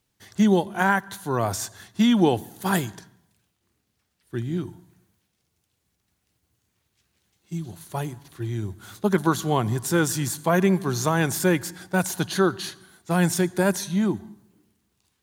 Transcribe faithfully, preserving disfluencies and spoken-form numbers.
He will act for us. He will fight for you. He will fight for you. Look at verse one. It says he's fighting for Zion's sakes. That's the church. Zion's sake, that's you.